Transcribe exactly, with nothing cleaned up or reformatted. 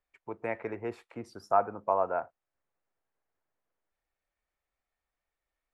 tipo, tem aquele resquício, sabe, no paladar.